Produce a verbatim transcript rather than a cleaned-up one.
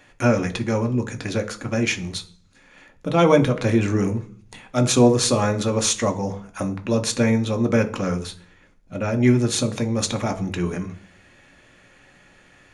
early to go and look at his excavations, but I went up to his room and saw the signs of a struggle and bloodstains on the bedclothes, and I knew that something must have happened to him.